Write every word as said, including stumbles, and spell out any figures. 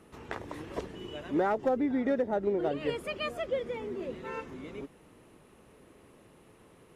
मैं आपको अभी वीडियो दिखा दूंगा निकाल के। कैसे कैसे गिर जाएंगे?